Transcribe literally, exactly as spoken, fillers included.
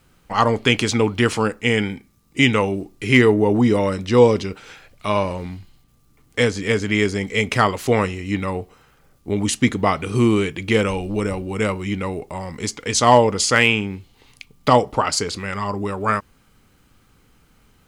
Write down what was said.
I don't think it's no different in, you know, here where we are in Georgia, um, as as it is in, in California. You know, when we speak about the hood, the ghetto, whatever, whatever, you know, um, it's it's all the same thought process, man, all the way around.